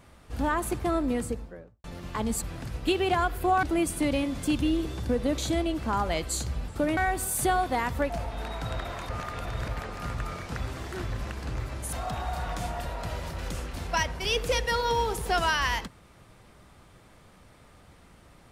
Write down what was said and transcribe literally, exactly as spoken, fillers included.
classical music group. And give it up for student T V production in college, Korea, South Africa. Патриция Белоусова.